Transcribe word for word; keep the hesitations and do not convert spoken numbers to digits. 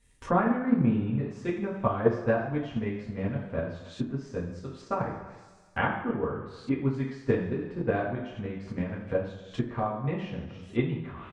Primary meaning, it signifies that which makes manifest to the sense of sight. Afterwards, it was extended to that which makes manifest to cognition of any kind.